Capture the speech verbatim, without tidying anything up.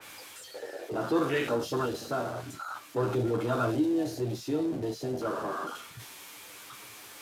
La torre causó malestar porque bloqueaba líneas de visión de Central Park.